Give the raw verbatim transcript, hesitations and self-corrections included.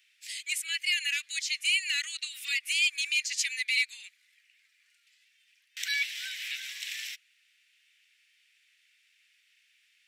Несмотря на рабочий день, народу в воде не меньше, чем на берегу.